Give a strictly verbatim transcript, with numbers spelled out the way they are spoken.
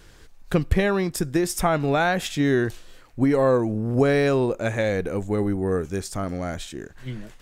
comparing to this time last year, we are well ahead of where we were this time last year. Yeah.